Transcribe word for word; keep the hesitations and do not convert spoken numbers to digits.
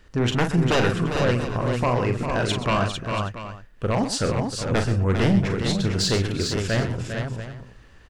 There is nothing better for playing upon the folly of the passer-by, but also nothing more dangerous to the safety of the family.